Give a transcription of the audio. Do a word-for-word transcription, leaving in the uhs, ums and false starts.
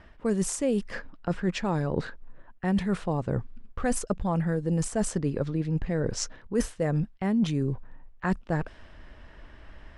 For the sake of her child and her father, press upon her the necessity of leaving Paris with them and you at that